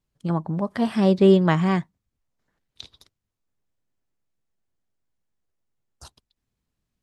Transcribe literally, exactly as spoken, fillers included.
nhưng mà cũng có cái hay riêng mà ha.